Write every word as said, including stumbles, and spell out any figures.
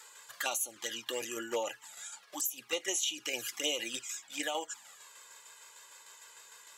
acasă în teritoriul lor. Usipetes și Tenchterii erau